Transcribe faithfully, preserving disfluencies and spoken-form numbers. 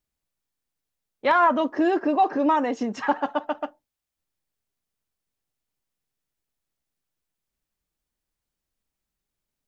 야, 너 그, 그거 그만해, 진짜.